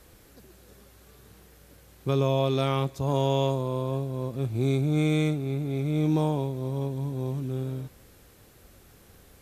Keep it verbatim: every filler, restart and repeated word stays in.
ولا لعطائه مانع.